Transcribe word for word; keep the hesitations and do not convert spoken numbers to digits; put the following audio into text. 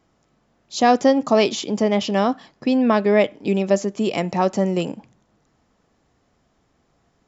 Shelton College International Queen Margaret University and Pelton Link